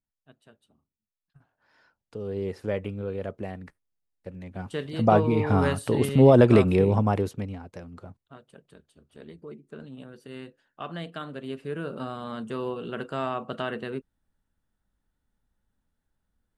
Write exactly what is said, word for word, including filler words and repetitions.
अच्छा अच्छा। तो ये वेडिंग वगैरह प्लान करने का। चलिए तो बाकी हाँ, तो वैसे उसमें वो अलग लेंगे, काफ़ी। वो हमारे उसमें नहीं आता है उनका। अच्छा अच्छा अच्छा, चलिए कोई दिक्कत नहीं है वैसे। आप ना एक काम करिए फिर, अ, जो लड़का आप बता रहे थे अभी